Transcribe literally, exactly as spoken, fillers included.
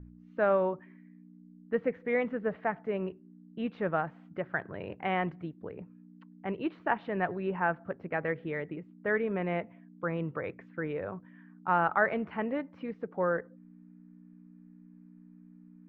So this experience is affecting each of us differently and deeply. And each session that we have put together here, these thirty minute brain breaks for you, uh, are intended to support